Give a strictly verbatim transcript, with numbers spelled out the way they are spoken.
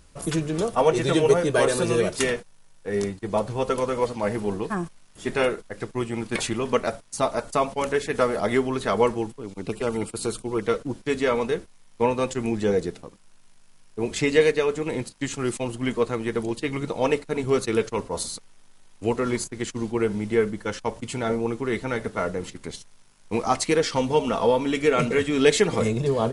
কিছুর জন্য আমার যেটা মনে হয় পার্সোনালি যে এই যে বাধ্যবাধকতার কথা মাহি বললো সেটার একটা প্রয়োজনীয়তা ছিল, বাট এট সাম পয়েন্টে সেটা আমি আগেও বলেছি আবার বলবো এবং এটাকে আমি এমফাসাইজ করবো, এটা উঠতে যে আমাদের গণতন্ত্রের মূল জায়গায় যেতে হবে এবং সেই জায়গায় যাওয়ার জন্য ইনস্টিটিউশনাল রিফর্মসগুলির কথা আমি যেটা বলছি এগুলো কিন্তু অনেকখানি হয়েছে ইলেকট্রাল প্রসেসে, ভোটার লিস্ট থেকে শুরু করে মিডিয়ার বিকাশ সবকিছু নিয়ে আমি মনে করি এখানে একটা প্যারাডাইম শিফট এসেছে এবং আজকে এটা সম্ভব না আওয়ামী লীগের আন্ডারে যদি ইলেকশন হয়